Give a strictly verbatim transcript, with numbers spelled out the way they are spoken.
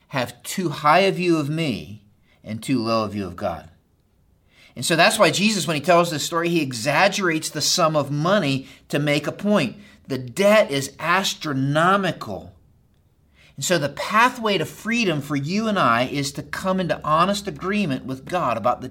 have too high a view of me and too low a view of God. And so that's why Jesus, when he tells this story, he exaggerates the sum of money to make a point. The debt is astronomical. And so the pathway to freedom for you and I is to come into honest agreement with God about the